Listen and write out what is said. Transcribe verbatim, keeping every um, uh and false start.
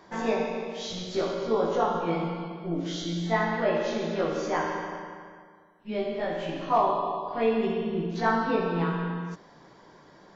见十九座状元，五十三位至右相。元的举后，亏凌与张燕娘。